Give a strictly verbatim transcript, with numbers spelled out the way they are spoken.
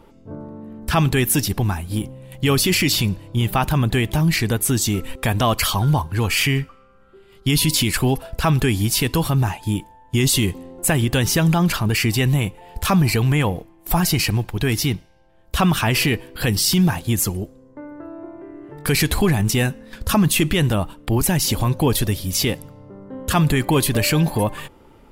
他们对自己不满意，有些事情引发他们对当时的自己感到长往若失。也许起初他们对一切都很满意，也许在一段相当长的时间内，他们仍没有发现什么不对劲，他们还是很心满意足。可是突然间，他们却变得不再喜欢过去的一切，他们对过去的生活